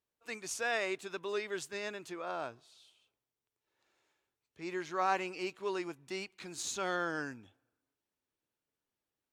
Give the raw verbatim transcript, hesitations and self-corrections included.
something to say to the believers then and to us. Peter's writing equally with deep concern